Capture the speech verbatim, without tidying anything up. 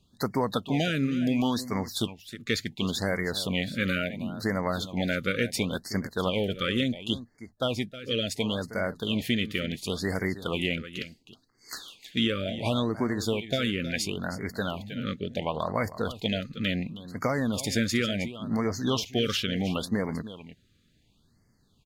Tuota, kun mä en muistanut keskittymishäiriössäni enää siinä vaiheessa, kun mä näitä etsin, että sen pitää olla euro tai jenkki, tai sitten olen sitä mieltä, että Infinity on itse asiassa ihan riittävä jenkki. Ja hän oli kuitenkin se Cayenne siinä yhtenä tavallaan vaihtoehtona, niin se Cayennesta sen sijaan, että jos, jos Porsche, niin mun mielestä mieluummin